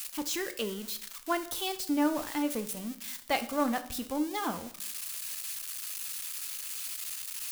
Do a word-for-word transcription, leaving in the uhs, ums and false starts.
At your age, one can't know everything that grown-up people know.